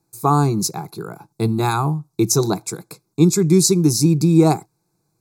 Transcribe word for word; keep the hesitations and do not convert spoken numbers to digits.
defines Acura, and now it's electric. Introducing the Z D X.